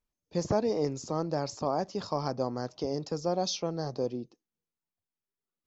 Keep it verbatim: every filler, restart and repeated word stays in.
پسر انسان در ساعتی خواهد آمد که انتظارش را ندارید.